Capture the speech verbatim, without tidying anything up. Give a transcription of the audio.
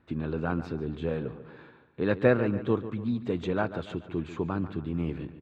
nella danza del gelo, e la terra intorpidita e gelata sotto il suo manto di neve.